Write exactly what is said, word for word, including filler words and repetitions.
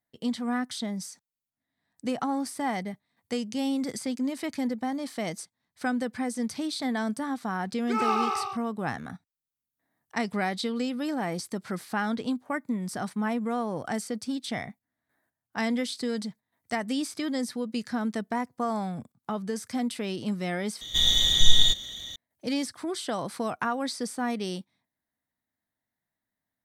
interactions. They all said they gained significant benefits from the presentation on Dafa during the week's program. I gradually realized the profound importance of my role as a teacher. I understood that these students would become the backbone of this country in various fields. It is crucial for our society